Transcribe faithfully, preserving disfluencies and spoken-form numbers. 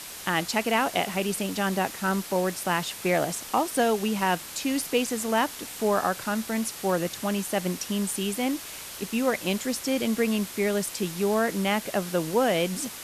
Uh, check it out at HeidiSt.John.com forward slash fearless. Also, we have two spaces left for our conference for the twenty seventeen season. If you are interested in bringing Fearless to your neck of the woods,